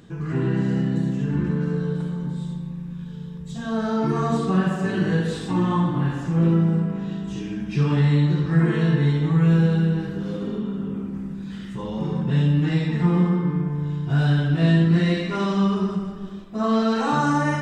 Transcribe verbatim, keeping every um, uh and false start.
Lost by Phillips found my throat to join the brimming river. For men may come and men may go, but I